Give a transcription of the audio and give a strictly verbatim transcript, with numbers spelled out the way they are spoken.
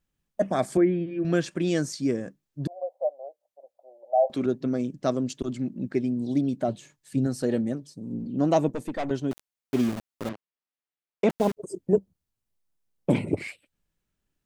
Epá, foi uma experiência de uma só noite, porque na altura também estávamos todos um bocadinho limitados financeiramente, não dava para ficar das noites que queriam. Epá, mas